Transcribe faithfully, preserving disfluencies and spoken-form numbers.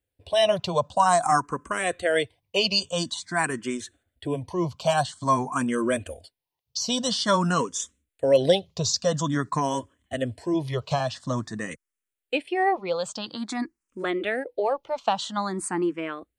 Planner to apply our proprietary eighty-eight strategies to improve cash flow on your rentals. See the show notes for a link to schedule your call and improve your cash flow today. If you're a real estate agent, lender, or professional in Sunnyvale,